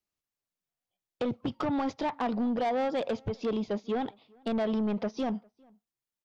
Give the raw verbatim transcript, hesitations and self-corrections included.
El pico muestra algún grado de especialización en alimentación.